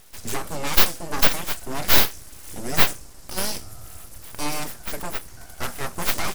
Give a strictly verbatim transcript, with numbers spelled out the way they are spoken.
já começa com bastante força, né? E é, a, a postagem